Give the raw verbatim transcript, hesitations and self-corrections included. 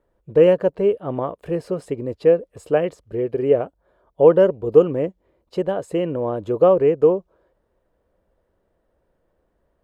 ᱫᱟᱭᱟ ᱠᱟᱛᱮ ᱟᱢᱟᱜ ᱯᱷᱨᱮᱥᱳ ᱥᱤᱜᱱᱮᱪᱟᱨ ᱥᱞᱟᱭᱤᱥᱰ ᱵᱨᱮᱰ ᱨᱮᱭᱟᱜ ᱚᱨᱰᱟᱨ ᱵᱚᱫᱚᱞ ᱢᱮ ᱪᱮᱫᱟᱜ ᱥᱮ ᱱᱚᱣᱟ ᱡᱚᱜᱟᱣ ᱨᱮ ᱫᱚ